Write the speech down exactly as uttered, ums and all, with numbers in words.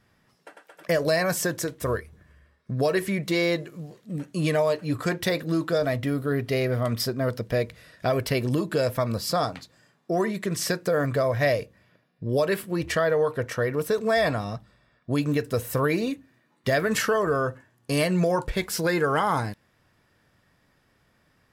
Atlanta sits at three. What if you did, you know what, you could take Luka, and I do agree with Dave if I'm sitting there with the pick. I would take Luka if I'm the Suns. Or you can sit there and go, hey, what if we try to work a trade with Atlanta? We can get the three, Devin Schroeder, and more picks later on.